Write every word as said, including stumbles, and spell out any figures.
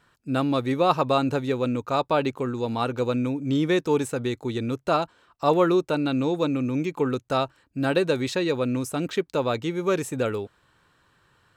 ನಮ್ಮ ವಿವಾಹ ಬಾಂಧವ್ಯವನ್ನು ಕಾಪಾಡಿಕೊಳ್ಳುವ ಮಾರ್ಗವನ್ನು ನೀವೇ ತೋರಿಸಬೇಕು ಎನ್ನುತ್ತಾ ಅವಳು ತನ್ನ ನೋವನ್ನು ನುಂಗಿಕೊಳ್ಳುತ್ತಾ ನಡೆದ ವಿಷಯವನ್ನು ಸಂಕ್ಷಿಪ್ತವಾಗಿ ವಿವರಿಸಿದಳು.